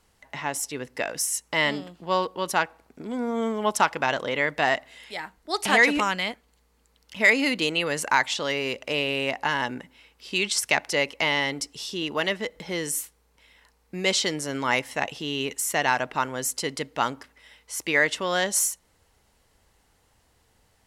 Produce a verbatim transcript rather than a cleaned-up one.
has to do with ghosts, and mm. we'll we'll talk we'll talk about it later. But yeah, we'll touch Harry, upon it. Harry Houdini was actually a um, huge skeptic, and he one of his missions in life that he set out upon was to debunk spiritualists